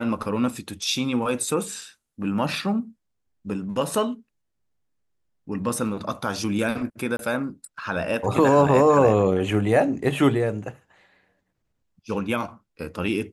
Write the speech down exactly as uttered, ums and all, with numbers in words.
المكرونه فيتوتشيني وايت صوص بالمشروم بالبصل، والبصل متقطع جوليان كده، فاهم؟ حلقات كده، حلقات حلقات. اوه، جوليان؟ ايه جوليان ده؟ جوليان، آه، طريقه